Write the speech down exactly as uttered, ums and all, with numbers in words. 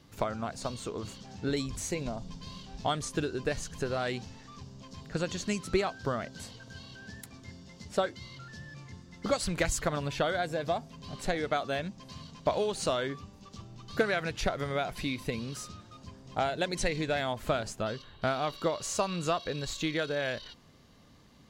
phone like some sort of lead singer. I'm stood at the desk today because I just need to be upright. So, we've got some guests coming on the show, as ever. I'll tell you about them. But also, I'm going to be having a chat with them about a few things. Uh, let me tell you who they are first, though. Uh, I've got Sons Up in the studio. They're